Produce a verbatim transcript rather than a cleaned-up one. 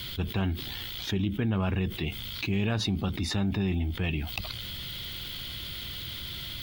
Yucatán, Felipe Navarrete, que era simpatizante del Imperio.